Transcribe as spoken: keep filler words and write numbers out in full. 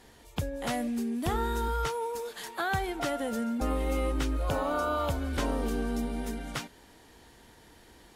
And now I am better than men all those.